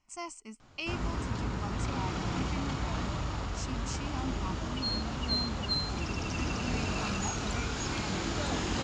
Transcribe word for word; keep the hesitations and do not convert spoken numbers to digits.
Princess is able to do what is right and living with her. Should she unhappily leave her